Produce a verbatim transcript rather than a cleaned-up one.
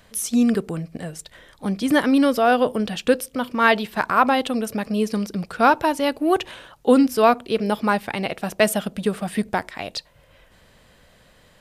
Cin gebunden ist. Und diese Aminosäure unterstützt nochmal die Verarbeitung des Magnesiums im Körper sehr gut und sorgt eben nochmal für eine etwas bessere Bioverfügbarkeit.